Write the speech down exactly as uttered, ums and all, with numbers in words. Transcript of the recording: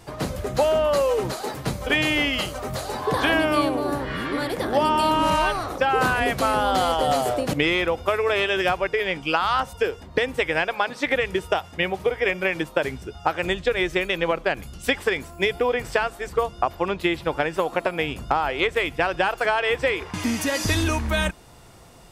four, three, two, one, time out. మీరు ఒక్కడు కూడా వేయలేదు కాబట్టి నేను లాస్ట్ టెన్ సెకండ్స్ అంటే మనిషికి రెండు ఇస్తా, మీ ముగ్గురికి రెండు రెండు ఇస్తా రింగ్స్. అక్కడ నిల్చొని వేసేయండి, ఎన్ని పడతాయి అన్ని. సిక్స్ రింగ్స్, నీ టూ రింగ్స్ ఛాన్స్ తీసుకో. అప్పటి నుంచి వేసినావు, కనీసం ఒకటని వేసేయి. చాలా జాగ్రత్తగా వేసేయి.